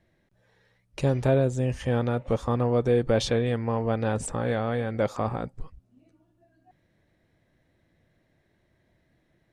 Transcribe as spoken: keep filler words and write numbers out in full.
کمتر از این خیانت به خانواده بشری ما و نسل‌های آینده خواهد بود.